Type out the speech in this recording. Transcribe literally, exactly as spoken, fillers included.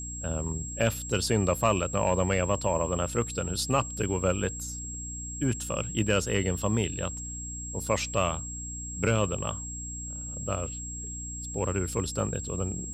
efter syndafallet, när Adam och Eva tar av den här frukten, hur snabbt det går väldigt utför i deras egen familj, att de första bröderna där spårar ur fullständigt, och den